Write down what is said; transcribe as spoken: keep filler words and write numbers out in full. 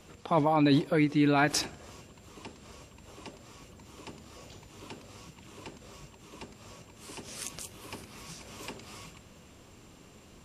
Power on the L E D light.